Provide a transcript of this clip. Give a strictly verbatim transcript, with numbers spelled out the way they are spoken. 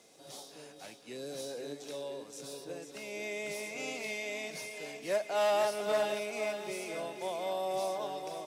اگه اجازه بدین یه اربعین بیام